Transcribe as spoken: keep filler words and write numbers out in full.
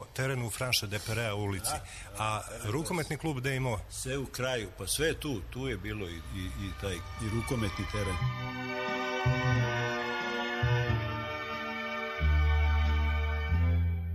teren u Franša de Perea ulici, a rukometni klub gde je imao? Sve u kraju, pa sve tu, tu je bilo i, i, i taj i rukometni teren.